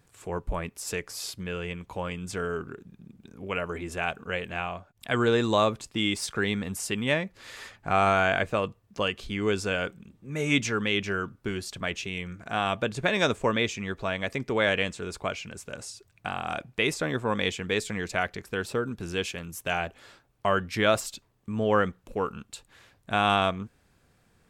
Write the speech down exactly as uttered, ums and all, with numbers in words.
four point six million coins or whatever he's at right now. I really loved the Scream Insigne. Uh, I felt like he was a major, major boost to my team. Uh, but depending on the formation you're playing, I think the way I'd answer this question is this. Uh, based on your formation, based on your tactics, there are certain positions that are just more important. Um,